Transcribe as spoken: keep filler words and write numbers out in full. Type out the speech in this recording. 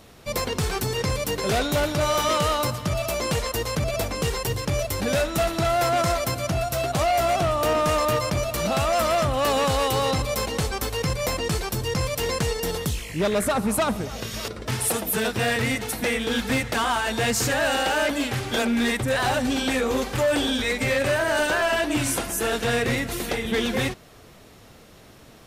لا لا لا لا لا لا يلا سقفي سقفي. صوت زغاريد في البيت علشاني، لمة اهلي وكل جيراني. صوت زغاريد في البيت